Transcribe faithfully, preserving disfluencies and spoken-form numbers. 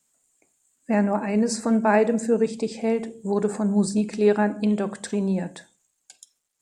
Wer nur eines von beidem für richtig hält, wurde von Musiklehrern indoktriniert.